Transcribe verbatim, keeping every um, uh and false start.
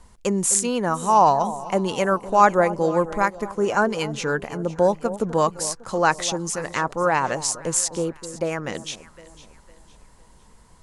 Encina Hall and the Inner Quadrangle were practically uninjured, and the bulk of the books, collections, and apparatus escaped damage.